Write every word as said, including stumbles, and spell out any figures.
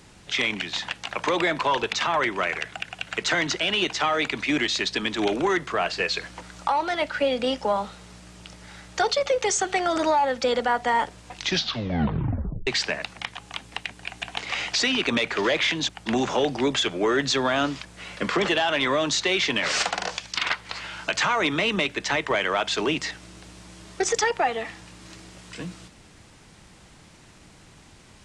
Changes. A program called Atari Writer. It turns any Atari computer system into a word processor. All men are created equal. Don't you think there's something a little out of date about that? Just fix that. See, you can make corrections, move whole groups of words around, and print it out on your own stationery. Atari may make the typewriter obsolete. What's a typewriter? See?